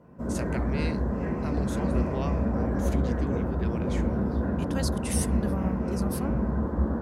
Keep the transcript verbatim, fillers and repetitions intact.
Ça permet, à mon sens, d'avoir une fluidité au niveau des relations. Et toi, est-ce que tu fumes devant tes enfants ?